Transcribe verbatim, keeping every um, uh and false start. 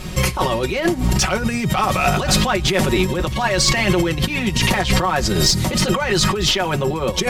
Hello again. Tony Barber. Let's play Jeopardy, where the players stand to win huge cash prizes. It's the greatest quiz show in the world. Jeopardy.